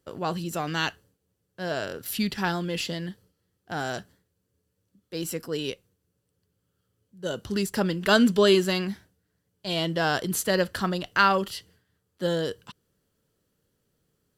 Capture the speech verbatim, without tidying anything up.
while he's on that uh, futile mission, uh, basically the police come in guns blazing, and uh, instead of coming out, the